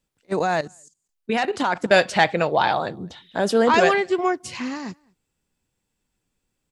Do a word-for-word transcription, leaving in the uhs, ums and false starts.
It was. We hadn't talked about tech in a while, and I was really into I it. I want to do more tech.